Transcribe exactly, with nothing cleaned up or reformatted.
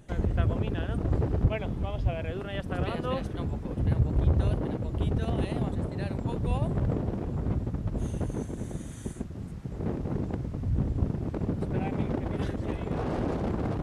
Esta comina, ¿no? Bueno, vamos a ver, Edurne ya está grabando. Espera, espera, espera un poco, espera un poquito, espera un poquito, ¿eh? Vamos a estirar un poco. Espera que me quede enseguida.